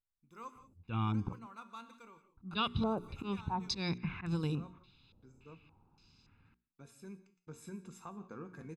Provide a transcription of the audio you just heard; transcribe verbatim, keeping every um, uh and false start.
Dhruv, done. बनाना बंद करो. Dot plot factor heavily. بالضبط. بس انت بس انت صعب تقرر كان